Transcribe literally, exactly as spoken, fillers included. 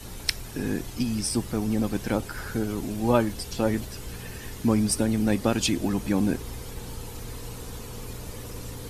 i zupełnie nowy track Wild Child, moim zdaniem najbardziej ulubiony.